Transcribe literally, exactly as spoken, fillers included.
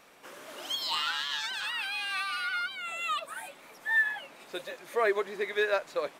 So, Fry, what do you think of it that time?